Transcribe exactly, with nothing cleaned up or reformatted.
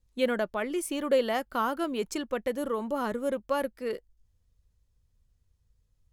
என்னோட பள்ளி சீருடைல காகம் எச்சில் பட்டது ரொம்ப அருவருப்பா இருக்கு.